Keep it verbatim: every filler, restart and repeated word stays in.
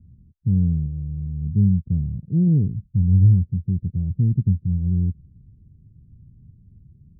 えー、文化を、まあ、根絶やしにするとか、そういうことにつながる